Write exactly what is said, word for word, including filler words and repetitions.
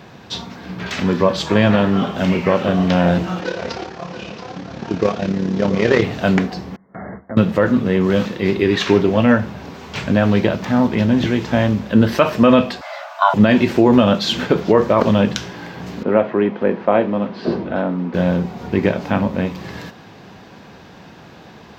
and we brought Spillane in, and we brought in uh, we brought in young Eddie, and inadvertently Eddie scored the winner, and then we got a penalty in injury time in the fifth minute of ninety-four minutes. Worked that one out. The referee played five minutes, and uh, they get a penalty.